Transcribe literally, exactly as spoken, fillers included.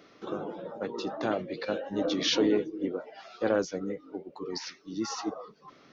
batitambika inyigisho ye iba yarazanye ubugorozi iyi si